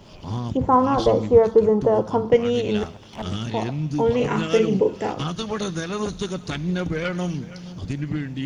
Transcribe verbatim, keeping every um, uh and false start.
He found out that she represented a company in only after he booked out.